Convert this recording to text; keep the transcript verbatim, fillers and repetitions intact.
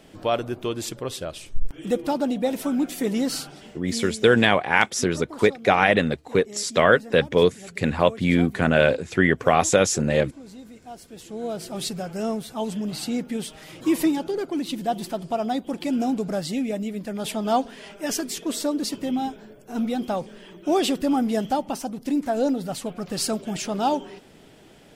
Para de todo esse processo. O deputado Anibele foi muito feliz. Research, there are now apps. There's a Quit Guide and the Quit Start that both can help you kind of through your process, and they have às pessoas, aos cidadãos, aos municípios, enfim, a toda a coletividade do Estado do Paraná e, por que não, do Brasil e a nível internacional, essa discussão desse tema ambiental. Hoje, o tema ambiental, passado trinta anos da sua proteção constitucional,